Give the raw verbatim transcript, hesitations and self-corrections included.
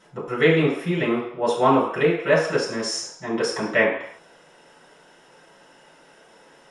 The prevailing feeling was one of great restlessness and discontent.